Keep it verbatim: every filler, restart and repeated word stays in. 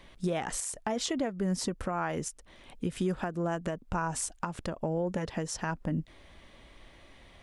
Yes, I should have been surprised if you had let that pass after all that has happened.